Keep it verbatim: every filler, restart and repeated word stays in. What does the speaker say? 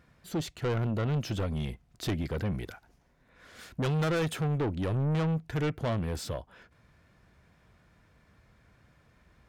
수시켜야 한다는 주장이 제기가 됩니다. 명나라의 총독 연명태를 포함해서